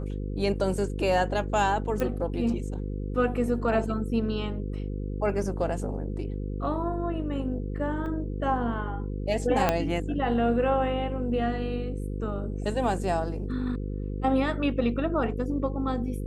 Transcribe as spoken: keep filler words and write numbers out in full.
y entonces queda atrapada por su ¿Por propio qué? hechizo. Porque su corazón sí miente. Porque su corazón mentía. ¡Ay, me encanta! Es Voy una a ver belleza. si la logro ver un día de estos. Es demasiado lindo. La mía, mi película favorita es un poco más distinta.